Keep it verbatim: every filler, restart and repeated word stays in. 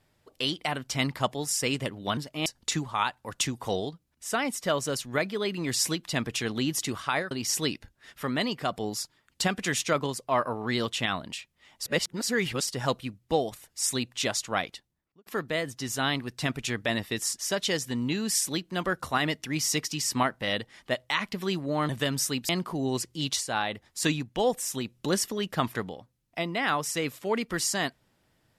Eight out of ten couples say that one's too hot or too cold. Science tells us regulating your sleep temperature leads to higher quality sleep. For many couples, temperature struggles are a real challenge, especially to help you both sleep just right. Look for beds designed with temperature benefits, such as the new Sleep Number Climate three sixty smart bed that actively warms them sleeps and cools each side, so you both sleep blissfully comfortable. And now save forty percent